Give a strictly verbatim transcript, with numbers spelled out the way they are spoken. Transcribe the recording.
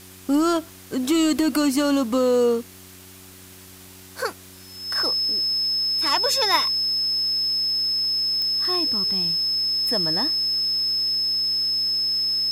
呃，这也太搞笑了吧！哼，可恶，才不是嘞！嗨，宝贝，怎么了？